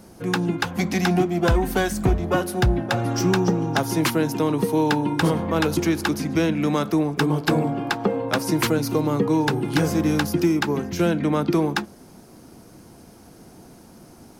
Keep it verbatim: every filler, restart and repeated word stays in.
Victory no be by who first go the battle. True, I've seen friends turn to foes. Man lost straight, go to bend, lo maton, lo maton. I've seen friends come and go. Yes, they'll stay, but trend, lo maton.